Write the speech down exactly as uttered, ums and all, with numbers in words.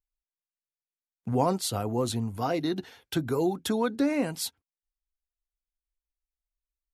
Once I was invited to go to a dance.